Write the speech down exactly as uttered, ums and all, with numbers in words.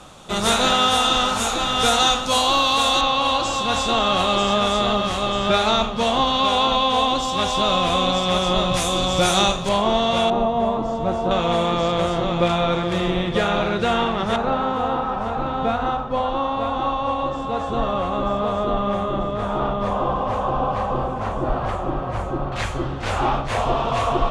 برمیگردم حرم به عباس قسم